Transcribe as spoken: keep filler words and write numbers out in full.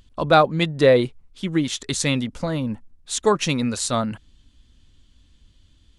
About midday, he reached a sandy plain, scorching in the sun.